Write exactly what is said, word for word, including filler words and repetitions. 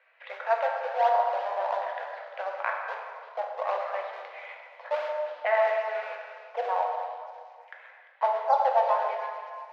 für den Körper zu sorgen und generell einfach das, darauf achten, dass du ausreichend trinkst. Ähm, genau. Also ich hoffe, da waren jetzt